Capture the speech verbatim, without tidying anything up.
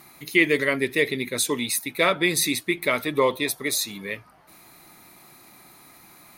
richiede grande tecnica solistica, bensì spiccate doti espressive.